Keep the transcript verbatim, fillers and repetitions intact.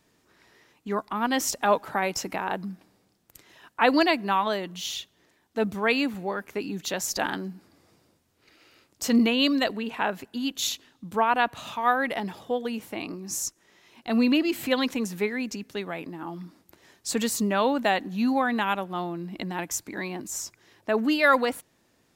your honest outcry to God. I want to acknowledge the brave work that you've just done. To name that we have each brought up hard and holy things, and we may be feeling things very deeply right now. So just know that you are not alone in that experience, that we are with